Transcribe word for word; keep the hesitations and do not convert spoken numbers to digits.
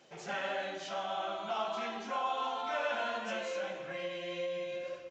His hand shall not in drunkenness and greed